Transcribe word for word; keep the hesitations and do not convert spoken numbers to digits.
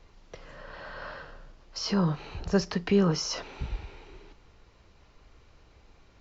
все заступилась